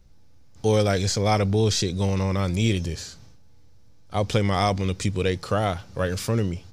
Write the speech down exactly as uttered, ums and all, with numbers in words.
or like it's a lot of bullshit going on. I needed this. I'll play my album to people, they cry right in front of me.